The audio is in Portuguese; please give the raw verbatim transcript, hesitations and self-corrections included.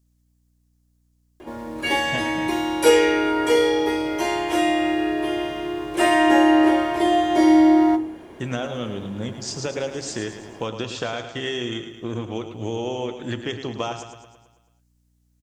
E nada, meu amigo, nem precisa agradecer. Pode deixar que eu vou, vou lhe perturbar